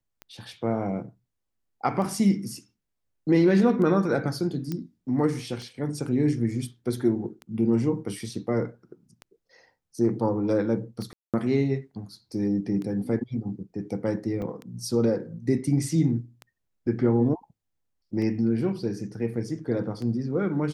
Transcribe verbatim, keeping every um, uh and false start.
Je cherche pas. À part si, si- Mais imaginons que maintenant, la personne te dit, moi, je cherche rien de sérieux, je veux juste. Parce que de nos jours, parce que je sais pas, c'est bon, la- la- parce que t'es marié, donc t'es, t'es- t'as une famille, donc t'es- t'as pas été euh, sur la dating scene depuis un moment. Mais de nos jours, c'est c'est très facile que la personne dise, ouais, moi,